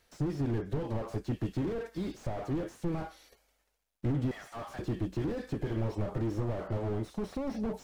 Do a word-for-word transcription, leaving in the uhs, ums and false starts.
снизили до двадцати пяти лет, и, соответственно, людей с двадцати пяти лет теперь можно призывать на воинскую службу